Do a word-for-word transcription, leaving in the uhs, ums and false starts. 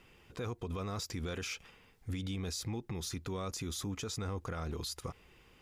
po dvanásteho verš vidíme smutnú situáciu súčasného kráľovstva.